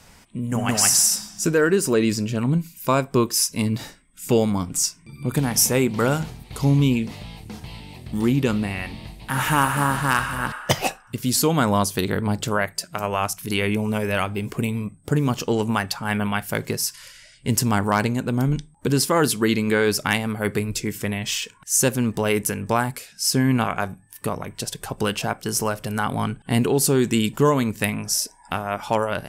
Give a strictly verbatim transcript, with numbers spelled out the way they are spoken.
Nice. So there it is, ladies and gentlemen. Five books in four months. What can I say, bruh? Call me Reader Man. If you saw my last video, my direct uh, last video, you'll know that I've been putting pretty much all of my time and my focus into my writing at the moment. But as far as reading goes, I am hoping to finish Seven Blades in Black soon. I've got like just a couple of chapters left in that one. And also the Growing Things uh, horror